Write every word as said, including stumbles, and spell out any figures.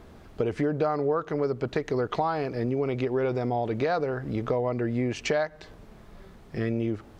But if you're done working with a particular client and you want to get rid of them altogether, you go under Use Checked and you